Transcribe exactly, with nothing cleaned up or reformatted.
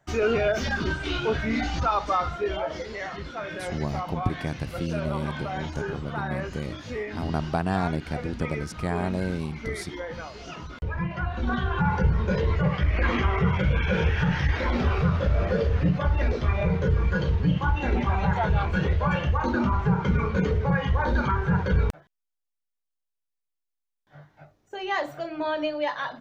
Sua complicata fine dovuta probabilmente a una banale caduta dalle scale intossicata. So yes, good morning. We are at